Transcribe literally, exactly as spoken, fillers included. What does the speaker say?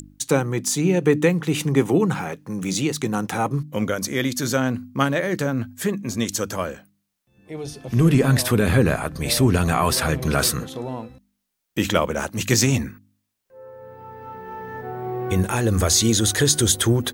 mit sehr bedenklichen Gewohnheiten, wie Sie es genannt haben? Um ganz ehrlich zu sein, meine Eltern finden es nicht so toll. Nur die Angst vor der Hölle hat mich so lange aushalten lassen. Ich glaube, er hat mich gesehen. In allem, was Jesus Christus tut,